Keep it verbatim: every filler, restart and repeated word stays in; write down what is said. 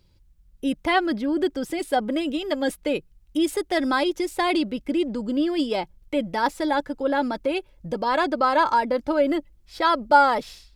इत्थै मजूद तुसें सभनें गी नमस्ते। इस तरमाही च साढ़ी बिक्करी दुगनी होई ऐ ते दस लक्ख कोला मते दुबारा दुबारा आर्डर थ्होए न। शाबाश!